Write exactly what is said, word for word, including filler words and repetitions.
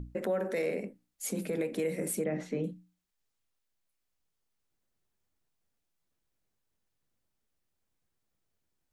deporte, si es que le quieres decir así.